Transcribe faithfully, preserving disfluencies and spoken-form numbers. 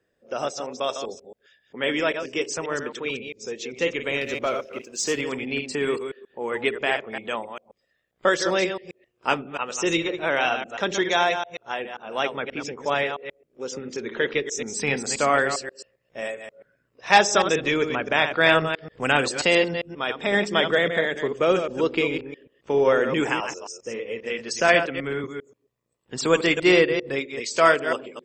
the hustle and bustle. Or maybe you like to get somewhere in between so that you can take advantage of both. Get to the city when you need to, or get back when you don't. Personally, I'm, I'm a city or a country guy. I, I like my peace and quiet, listening to the crickets and seeing the stars. It has something to do with my background. When I was ten, my parents, my grandparents were both looking for new houses. They, they decided to move. And so what they did, they, they started looking.